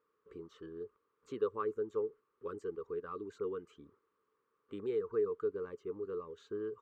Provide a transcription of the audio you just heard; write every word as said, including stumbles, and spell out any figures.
品质，记得花一分钟完整的回答入社问题。里面也会有各个来节目的老师